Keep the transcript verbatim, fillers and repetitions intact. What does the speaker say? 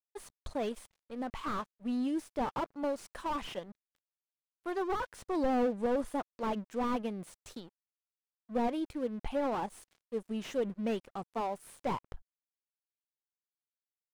this place in the path we used the utmost caution, for the rocks below rose up like dragons' teeth, ready to impale us if we should make a false step.